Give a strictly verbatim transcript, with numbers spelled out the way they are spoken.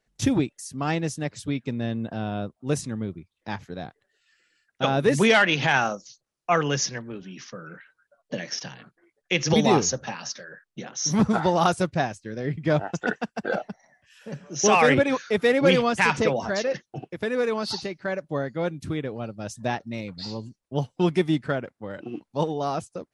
two weeks. Mine is next week, and then uh, listener movie after that. Uh, oh, this we already have our listener movie for the next time. It's Velocipaster. Yes. Velocipaster. There you go. Yeah. Well, Sorry. If anybody, if anybody wants to take to credit, it. if anybody wants to take credit for it, go ahead and tweet at one of us that name, and we'll we'll we'll give you credit for it. Velocipaster.